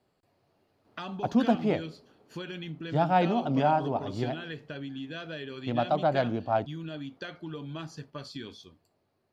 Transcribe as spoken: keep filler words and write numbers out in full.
အထူးသဖြင့်ရာဂိုင်နှုန်းအများစုကအရက်ဒီမှာတောက်တတဲ့လူတွေပါ